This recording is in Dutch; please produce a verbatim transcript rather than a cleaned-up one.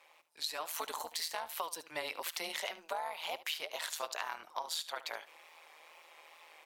zelf voor de groep te staan? Valt het mee of tegen? En waar heb je echt wat aan als starter?